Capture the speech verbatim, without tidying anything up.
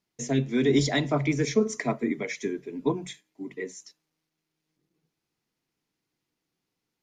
Deshalb würde ich einfach diese Schutzkappe überstülpen und gut ist.